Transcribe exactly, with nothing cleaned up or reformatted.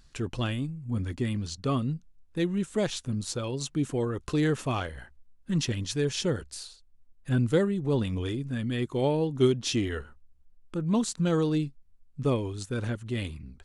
After playing, when the game is done, they refresh themselves before a clear fire and change their shirts, and very willingly they make all good cheer, but most merrily those that have gained.